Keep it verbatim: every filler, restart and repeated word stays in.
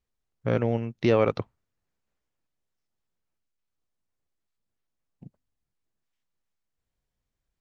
en un día barato.